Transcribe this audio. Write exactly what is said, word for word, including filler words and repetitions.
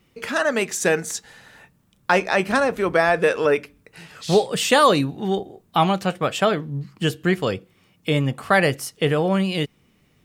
It kind of makes sense. I, I kind of feel bad that, like... Well, Shelley, well, I'm going to touch about Shelley just briefly. In the credits, it only is